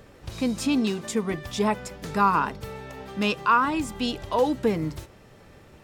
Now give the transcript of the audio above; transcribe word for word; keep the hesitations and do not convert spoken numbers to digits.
continue to reject God. May eyes be opened